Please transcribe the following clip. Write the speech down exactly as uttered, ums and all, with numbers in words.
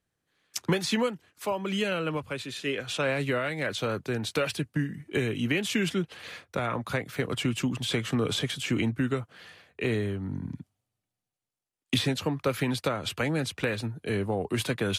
Men Simon, for mig lige at lade mig præcisere, så er Hjørring altså den største by øh, i Vendsyssel. Der er omkring femogtyve tusind seks hundrede og seksogtyve indbyggere. Øh, I centrum, der findes der Springvandspladsen, øh, hvor Østergade